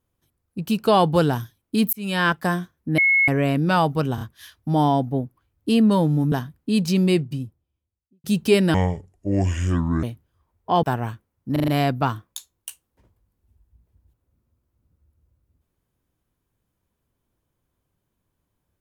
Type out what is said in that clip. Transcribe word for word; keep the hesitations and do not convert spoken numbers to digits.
ikike ọbụla itinye aka n'emereme ọbụla ma ọ bụ ime omume iji mebi ikike na ohere ọ pụtara n'ebe a.